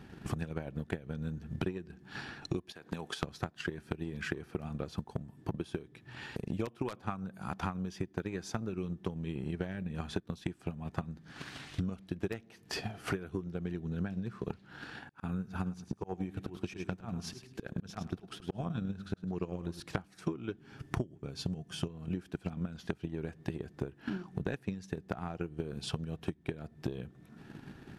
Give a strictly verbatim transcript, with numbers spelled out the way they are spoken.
från hela världen och även en bred uppsättning också av statschefer, regeringschefer och andra som kom på besök. Jag tror att han, att han med sitt resande runt om i, i världen, jag har sett någon siffra om att han mötte direkt flera hundra miljoner människor. Han, han gav ju katolska kyrkan ett ansikte, men samtidigt också var en moraliskt kraftfull påve som också lyfte fram mänskliga fri- och rättigheter. Mm. Och där finns det ett arv som jag tycker att